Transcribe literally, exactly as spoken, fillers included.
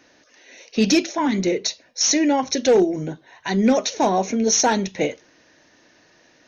He did find it soon after dawn, and not far from the sandpit.